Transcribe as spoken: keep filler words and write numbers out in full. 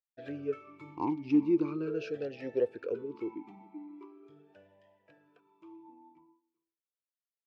سرية عرض جديد على ناشونال جيوغرافيك أبو ظبي.